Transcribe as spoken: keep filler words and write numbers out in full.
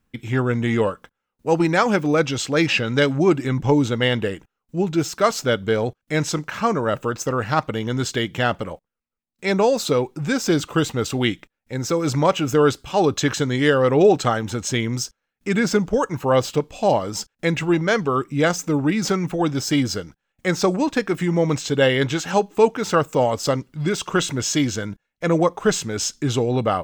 here in New York. Well, we now have legislation that would impose a mandate. We'll discuss that bill and some counter efforts that are happening in the state capitol. And also, this is Christmas week, and so as much as there is politics in the air at all times, it seems, it is important for us to pause and to remember, yes, the reason for the season. And so we'll take a few moments today and just help focus our thoughts on this Christmas season and on what Christmas is all about.